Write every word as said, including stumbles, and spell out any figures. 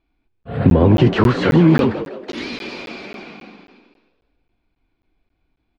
万華鏡車輪眼。